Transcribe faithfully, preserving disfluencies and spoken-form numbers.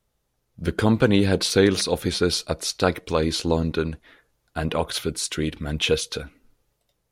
The company had sales offices at Stag Place, London and Oxford Street, Manchester.